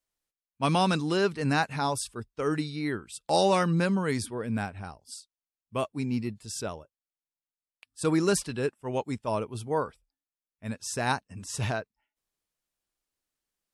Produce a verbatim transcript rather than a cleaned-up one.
My mom had lived in that house for thirty years. All our memories were in that house, but we needed to sell it. So we listed it for what we thought it was worth, and it sat and sat